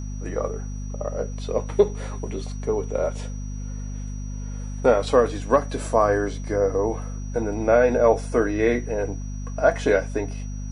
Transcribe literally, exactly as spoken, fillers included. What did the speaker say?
the other. Alright, so we'll just go with that. Now, as far as these rectifiers go, and the nine L thirty-eight, and actually I think